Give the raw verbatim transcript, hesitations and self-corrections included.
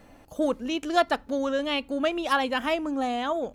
ขูดรีดเลือดจากกูหรือไงกูไม่มีอะไรจะให้มึงแล้ว